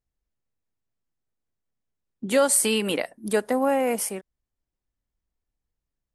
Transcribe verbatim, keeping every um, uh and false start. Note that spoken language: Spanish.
Yo sí, mira, yo te voy a decir